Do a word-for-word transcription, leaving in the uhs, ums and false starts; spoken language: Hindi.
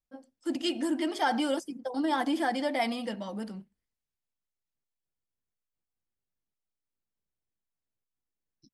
खुद के घर के में शादी हो रहा है बताऊँ मैं, आधी शादी तो अटेंड नहीं कर पाओगे तुम।